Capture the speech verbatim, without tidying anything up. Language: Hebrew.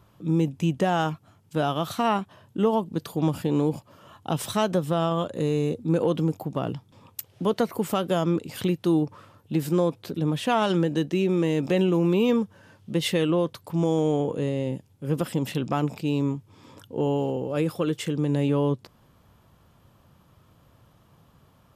המדידה והערכה, לא רק בתחום החינוך, הפכה דבר אה, מאוד מקובל. באותה תקופה גם החליטו לבנות, למשל, מדדים אה, בינלאומיים בשאלות כמו אה, רווחים של בנקים, או היכולת של מניות.